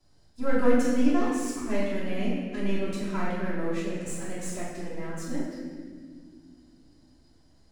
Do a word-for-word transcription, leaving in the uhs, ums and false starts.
"You are going to leave us?" cried Renee, unable to hide her emotion at this unexpected announcement.